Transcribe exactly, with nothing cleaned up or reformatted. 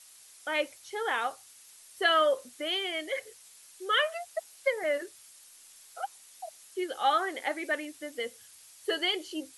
Like, chill out. So then, mind your business. She's all in everybody's business. So then she